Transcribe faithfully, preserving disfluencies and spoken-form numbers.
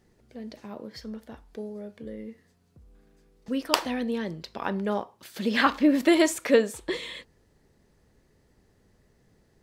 Blend it out with some of that Bora blue. We got there in the end, but I'm not fully happy with this because